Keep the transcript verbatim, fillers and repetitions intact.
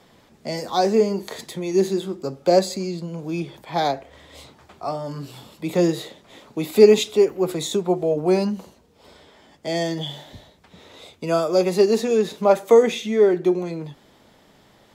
And I think, to me, this is the best season we've had. Um, because we finished it with a Super Bowl win. And, you know, like I said, this was my first year doing